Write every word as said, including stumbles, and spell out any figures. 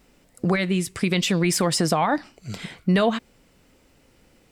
where these prevention resources are, mm-hmm. know